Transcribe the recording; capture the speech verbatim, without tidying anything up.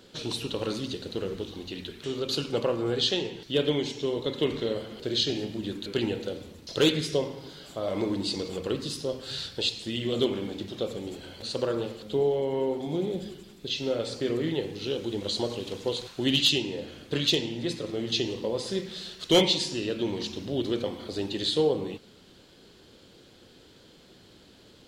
институтов развития, которые работают на территории. Это абсолютно оправданное решение. Я думаю, что как только это решение будет принято правительством, а мы вынесем это на правительство, значит, и одобрено депутатами собрания, то мы, начиная с первого июня, уже будем рассматривать вопрос увеличения, привлечения инвесторов на увеличение полосы. В том числе, я думаю, что будут в этом заинтересованы